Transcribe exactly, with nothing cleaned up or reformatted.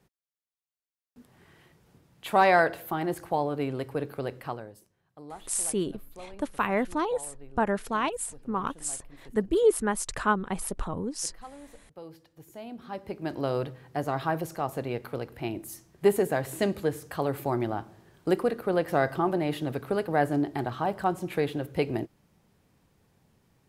Tri-Art finest quality liquid acrylic colors. Let's see. The fireflies, butterflies, moths. The bees must come, I suppose. The colors boast the same high pigment load as our high viscosity acrylic paints. This is our simplest color formula. Liquid acrylics are a combination of acrylic resin and a high concentration of pigment.